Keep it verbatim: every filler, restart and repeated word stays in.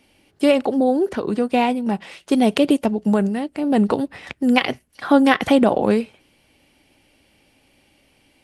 Chứ em cũng muốn thử yoga, nhưng mà trên này cái đi tập một mình á, cái mình cũng ngại, hơi ngại thay đổi.